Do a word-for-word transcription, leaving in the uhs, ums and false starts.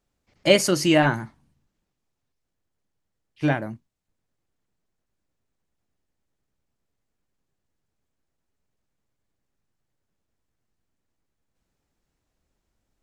Eso sí da, claro.